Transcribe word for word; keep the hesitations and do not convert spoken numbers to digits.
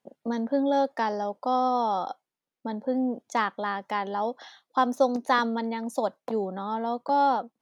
มันเพิ่งเลิกกัน แล้วก็มันเพิ่งจากลากัน แล้วความทรงจำมันยังสดอยู่เนาะ แล้วก็